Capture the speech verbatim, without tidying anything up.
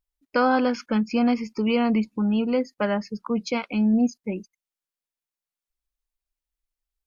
Todas las canciones estuvieron disponibles para su escucha en MySpace.